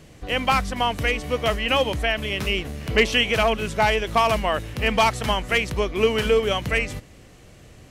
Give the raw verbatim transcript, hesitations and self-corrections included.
Inbox him on Facebook, or if you know of a family in need, make sure you get a hold of this guy. Either call him or inbox him on Facebook, Louie Louie on Facebook.